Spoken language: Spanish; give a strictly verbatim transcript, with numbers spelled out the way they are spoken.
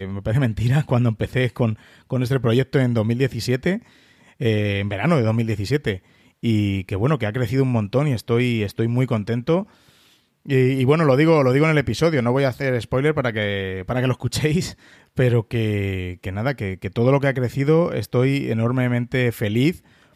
me parece mentira, cuando empecé con, con este proyecto en dos mil diecisiete, eh, en verano de dos mil diecisiete, y que bueno, que ha crecido un montón y estoy, estoy muy contento. Y, y bueno, lo digo, lo digo en el episodio, no voy a hacer spoiler para que, para que lo escuchéis, pero que, que nada, que, que todo lo que ha crecido estoy enormemente feliz